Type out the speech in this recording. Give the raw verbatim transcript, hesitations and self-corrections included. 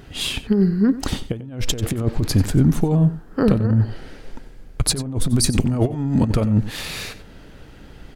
Ich, mhm. Janina stellt wie immer kurz den Film vor, dann mhm. erzählen wir noch so ein bisschen drumherum und dann